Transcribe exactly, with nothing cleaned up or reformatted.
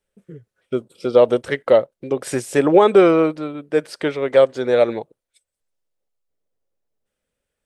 Ce, ce genre de truc, quoi. Donc c'est c'est loin de, de- d'être ce que je regarde généralement.